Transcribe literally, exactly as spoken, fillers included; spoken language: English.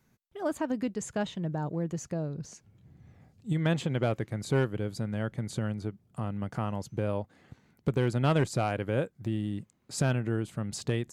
you know, let's have a good discussion about where this goes. You mentioned about the conservatives and their concerns on McConnell's bill, but there's another side of it. The senators from states